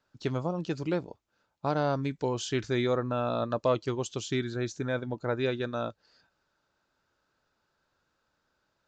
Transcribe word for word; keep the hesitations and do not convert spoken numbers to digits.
και με βάλαν και δουλεύω. Άρα μήπως ήρθε η ώρα να, να πάω κι εγώ στο ΣΥΡΙΖΑ ή στη Νέα Δημοκρατία για να...